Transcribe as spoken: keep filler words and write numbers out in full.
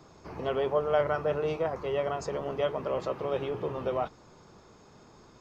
En el béisbol de las Grandes Ligas, aquella gran serie mundial contra los Astros de Houston, donde bajó